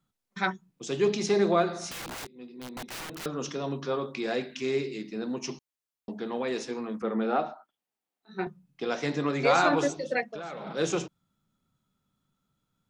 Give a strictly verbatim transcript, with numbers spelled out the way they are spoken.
Ajá. O sea, yo quisiera igual, sí, me, me, me, nos queda muy claro que hay que eh, tener mucho cuidado, aunque no vaya a ser una enfermedad. Ajá. Que la gente no diga, eso ah, pues, claro, eso es